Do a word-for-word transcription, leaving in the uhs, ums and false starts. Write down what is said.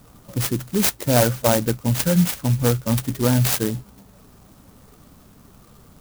If you'd please clarify the concerns from her constituency.